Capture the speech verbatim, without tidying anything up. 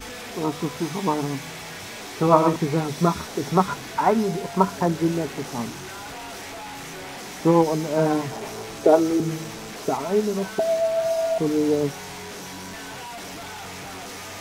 was du früher mal so habe ich gesagt, es macht, es macht eigentlich, es macht keinen Sinn mehr zu fahren. So, und äh, dann der eine noch, Kollege,